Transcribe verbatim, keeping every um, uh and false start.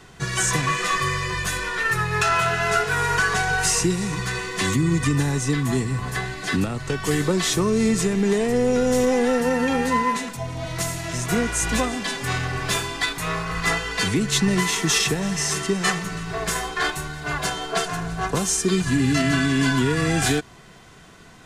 Все люди на земле, на такой большой земле, с детства вечно ищут счастья посредине земли.